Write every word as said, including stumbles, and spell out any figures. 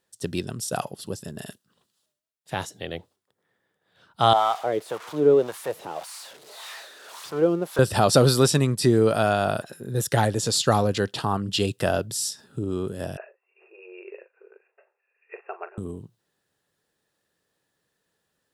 to be themselves within it. Fascinating. Uh, all right, so Pluto in the fifth house. Pluto in the fifth house. I was listening to uh, this guy, this astrologer, Tom Jacobs, who uh, he is someone who